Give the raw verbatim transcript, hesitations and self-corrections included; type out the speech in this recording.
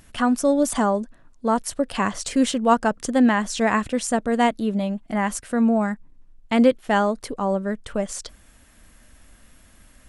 Council was held. Lots were cast who should walk up to the master after supper that evening and ask for more, and it fell to Oliver Twist.